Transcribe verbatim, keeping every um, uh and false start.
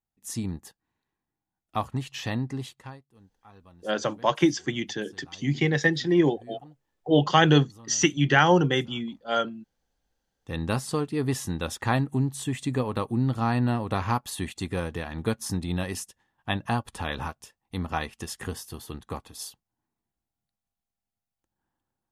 ziemt. Auch nicht Schändlichkeit und albernes uh, some buckets for you to, to puke in, essentially, or, or, or kind of sit you down and maybe you, um Denn das sollt ihr wissen, dass kein Unzüchtiger oder Unreiner oder Habsüchtiger, der ein Götzendiener ist, ein Erbteil hat im Reich des Christus und Gottes.